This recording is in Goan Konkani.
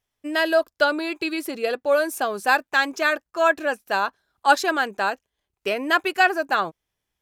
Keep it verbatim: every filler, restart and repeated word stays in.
जेन्ना लोक तमीळ टीव्ही सिरियल पळोवन संवसार तांचे आड कट रचता अशें मानतात तेन्ना पिकार जातां हांव.